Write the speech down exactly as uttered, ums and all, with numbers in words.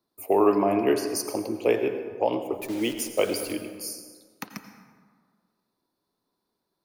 Four reminders is contemplated upon for two weeks by the students.